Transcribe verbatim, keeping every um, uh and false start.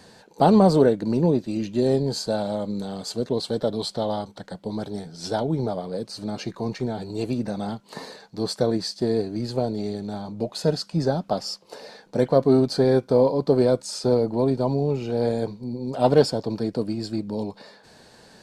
Pán Mazurek, minulý týždeň sa na svetlo sveta dostala taká pomerne zaujímavá vec, v našich končinách nevídaná. Dostali ste vyzvanie na boxerský zápas. Prekvapujúce je to o to viac kvôli tomu, že adresátom tejto výzvy bol